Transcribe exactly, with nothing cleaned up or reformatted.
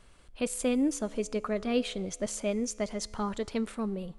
His sins of his degradation is the sins that has parted him from me.